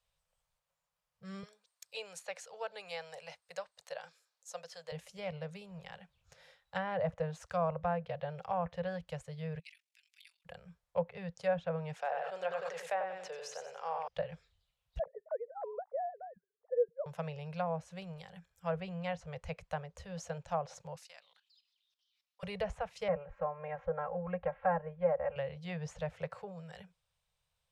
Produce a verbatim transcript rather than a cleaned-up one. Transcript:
Mm. Insektsordningen Lepidoptera, som betyder fjällvingar, är efter skalbaggar den artrikaste djurgruppen på jorden och utgörs av ungefär hundrasjuttiofem tusen arter. Familjen glasvingar har vingar som är täckta med tusentals små fjäll. Och det är dessa fjäll som med sina olika färger eller ljusreflektioner